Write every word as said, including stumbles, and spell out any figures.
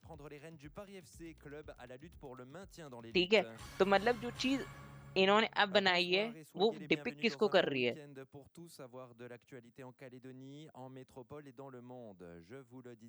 prendre les rênes du Paris F C, club à la lutte pour le maintien dans les ठीक है तो मतलब जो चीज इन्होंने अब बनाई है वो डिपिक्ट किसको कर रही है? Pour tout savoir de l'actualité en Calédonie, en métropole et dans le monde. Je vous le dis.